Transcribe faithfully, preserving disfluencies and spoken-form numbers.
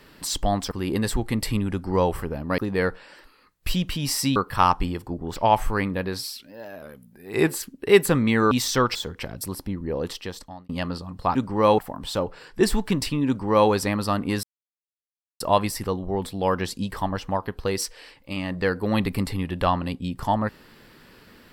sponsor, and this will continue to grow for them, right? Their P P C copy of Google's offering that is, uh, it's it's a mirror search search ads. Let's be real, it's just on the Amazon platform to grow for them. So this will continue to grow as Amazon is obviously the world's largest e-commerce marketplace, and they're going to continue to dominate e-commerce.